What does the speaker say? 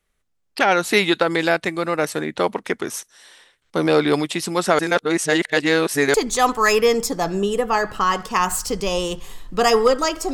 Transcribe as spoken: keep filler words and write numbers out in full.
Claro, sí, yo también la tengo en oración y todo porque pues, pues me dolió muchísimo saber en la noticia de calle. To jump right into the meat of our podcast today, but I would like to